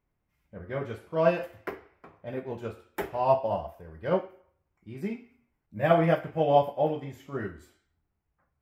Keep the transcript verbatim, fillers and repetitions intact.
There we go. Just pry it and it will just pop off. There we go. Easy. Now we have to pull off all of these screws.